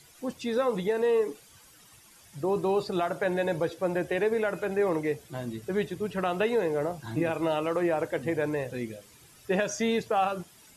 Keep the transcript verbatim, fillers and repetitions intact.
कुछ चीज़ां हुंदियां ने दो दोस्त लड़ पैंदे ने बचपन दे, तेरे भी लड़ पैंदे होणगे ते विच तू छड़ांदा ही होएगा ना यार ना लड़ो यार इकट्ठे रहने सही गल ते अस्सी साल